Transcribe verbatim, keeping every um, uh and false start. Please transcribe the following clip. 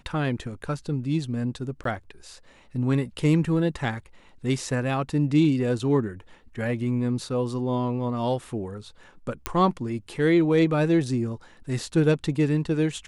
time to accustom these men to the practice, and when it came to an attack, they set out indeed as ordered, dragging themselves along on all fours, but promptly, carried away by their zeal, they stood up to get into their